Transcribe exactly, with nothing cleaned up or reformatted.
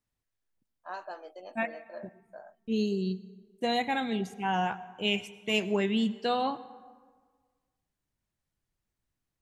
Ah, también tenía cebolla caramelizada. Y cebolla caramelizada, este huevito,